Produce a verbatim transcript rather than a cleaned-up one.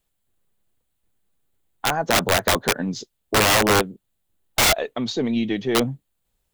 I have to have blackout curtains where I live. Uh, I'm assuming you do too.